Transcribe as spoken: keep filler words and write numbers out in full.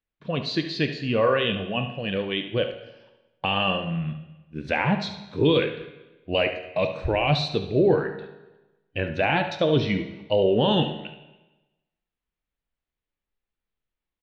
point six six E R A and a one point oh eight whip. Um, that's good, like across the board. And that tells you alone